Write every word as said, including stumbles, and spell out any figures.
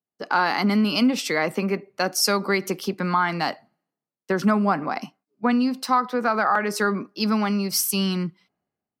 uh, and in the industry. I think it, that's so great to keep in mind that there's no one way. When you've talked with other artists, or even when you've seen